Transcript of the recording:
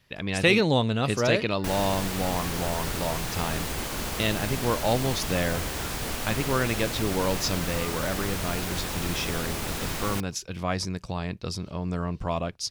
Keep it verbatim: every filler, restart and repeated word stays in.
I mean, it's I taken long enough, it's right? It's taken a long, long, long, long time. And I think we're almost there. I think we're going to get to a world someday where every advisor is a fiduciary. If the firm that's advising the client doesn't own their own products,